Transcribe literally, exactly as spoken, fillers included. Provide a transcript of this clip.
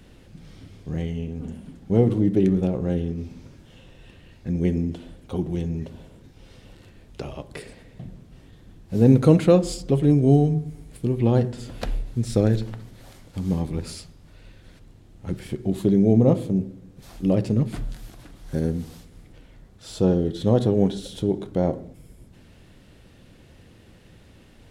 Rain. Where would we be without rain? And wind, cold wind, dark. And then the contrast, lovely and warm, full of light inside. How marvellous. I hope you're all feeling warm enough and light enough. Um, so tonight I wanted to talk about